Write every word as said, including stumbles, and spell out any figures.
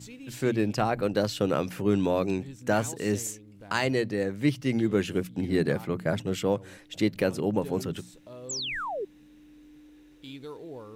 für den Tag und das schon am frühen Morgen. Das ist eine der wichtigen Überschriften hier der Flo Kerschner Show. Steht ganz oben auf unserer